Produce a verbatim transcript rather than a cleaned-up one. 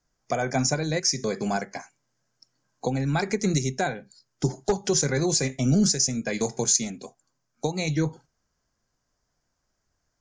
para alcanzar el éxito de tu marca. Con el marketing digital, tus costos se reducen en un sesenta y dos por ciento. Con ello,